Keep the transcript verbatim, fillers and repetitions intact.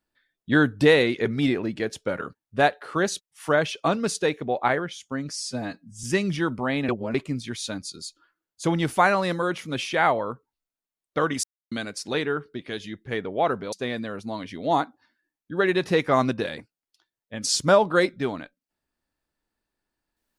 your day immediately gets better. That crisp, fresh, unmistakable Irish Spring scent zings your brain and awakens your senses. So when you finally emerge from the shower, thirty minutes later, because you pay the water bill, stay in there as long as you want, you're ready to take on the day and smell great doing it.